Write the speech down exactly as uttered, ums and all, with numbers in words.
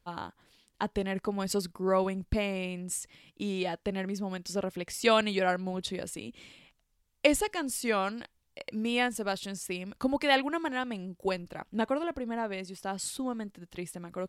a, a tener como esos growing pains y a tener mis momentos de reflexión y llorar mucho y así. Esa canción, Mia and Sebastian's Theme, como que de alguna manera me encuentra. Me acuerdo la primera vez, yo estaba sumamente triste, me acuerdo